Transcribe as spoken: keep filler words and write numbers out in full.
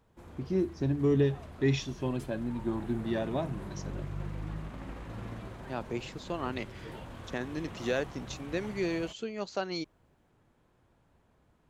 Peki senin böyle beş yıl sonra kendini gördüğün bir yer var mı mesela? Ya beş yıl sonra hani kendini ticaretin içinde mi görüyorsun yoksa hani